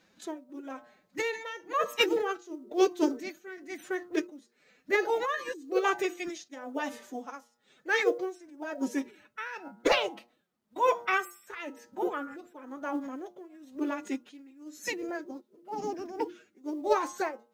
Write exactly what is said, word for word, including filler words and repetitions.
Bola. They might not even want to go to different, different because they go want use Bola to finish their wife for us. Now you come see the wife go say, I beg, go outside, go and look for another woman. Not going to use Bola to kill me. You see the man go, you go go outside.